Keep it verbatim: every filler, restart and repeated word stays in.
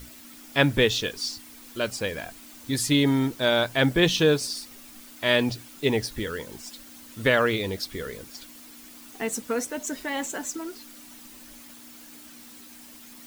ambitious. Let's say that. You seem uh, ambitious and inexperienced. Very inexperienced. I suppose that's a fair assessment.